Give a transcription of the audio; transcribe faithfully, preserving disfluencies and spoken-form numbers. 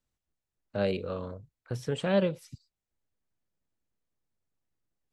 ايوه، بس مش عارف.